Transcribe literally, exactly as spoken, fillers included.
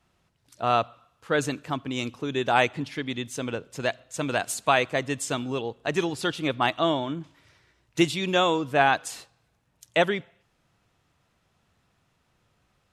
uh, present company included, I contributed some of, the, to that, some of that spike. I did some little, I did a little searching of my own. Did you know that every